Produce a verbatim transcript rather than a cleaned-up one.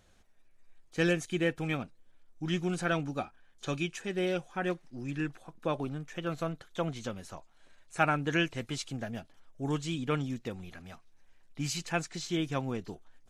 젤렌스키 대통령은 우리 군 사령부가 적이 최대의 화력 우위를 확보하고 있는 최전선 특정 지점에서 사람들을 대피시킨다면 오로지 이런 이유 때문이라며 리시찬스크시의 경우에도